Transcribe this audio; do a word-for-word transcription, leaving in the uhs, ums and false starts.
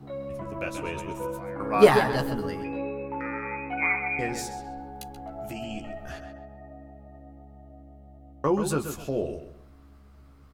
I think the best way is with the fire rod. Yeah, yeah, definitely. Is the Rose of Hole